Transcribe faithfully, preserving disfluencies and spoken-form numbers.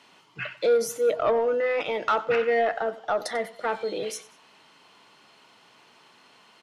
is the owner and operator of Eltife Properties.